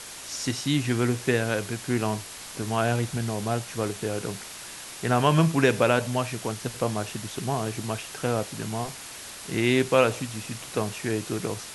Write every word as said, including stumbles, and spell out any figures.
ceci, je veux le faire un peu plus lentement, à un rythme normal, tu vas le faire. Donc, généralement, même pour les balades, moi, je ne connaissais pas marcher doucement, hein, je marchais très rapidement. Et par la suite, je suis tout en sueur et tout. Donc,